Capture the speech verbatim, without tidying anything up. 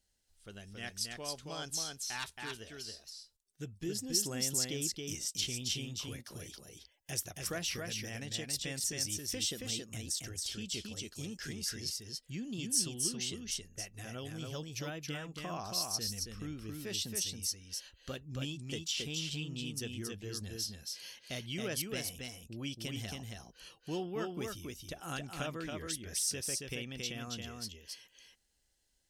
for the, for next, the next twelve, twelve months, months after, after this. this. The business, the business landscape, landscape is changing, changing quickly, quickly as the as pressure, the pressure to manage, manage expenses, expenses efficiently, efficiently and strategically, strategically increases, increases. You need, you need solutions, solutions that not, that only not help only drive down costs, costs and improve, and improve efficiencies, efficiencies, but, but meet, meet the changing needs of your, of your business. business. At U S, At U S Bank, Bank, we can, we help. can help. We'll work, we'll work with you to uncover, to uncover your specific, specific payment, payment challenges. challenges.